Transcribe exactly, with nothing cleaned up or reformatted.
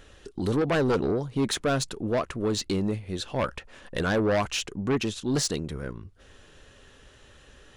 Little by little, he expressed what was in his heart, and I watched Bridget listening to him.